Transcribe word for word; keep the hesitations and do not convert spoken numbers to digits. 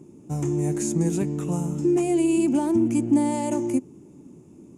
Jak jsi mi řekla, milý blankitné roky.